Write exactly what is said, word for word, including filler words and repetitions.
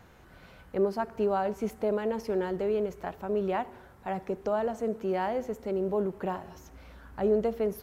Hemos activado el Sistema Nacional de Bienestar Familiar para que todas las entidades estén involucradas. Hay un defensor